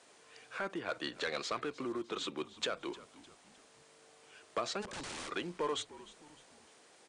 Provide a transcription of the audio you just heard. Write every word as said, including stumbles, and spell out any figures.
Hati-hati jangan sampai peluru tersebut jatuh. Pasang ring poros